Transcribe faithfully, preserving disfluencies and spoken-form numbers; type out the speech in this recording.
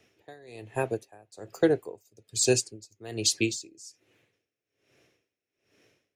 Riparian habitats are critical for the persistence of many species.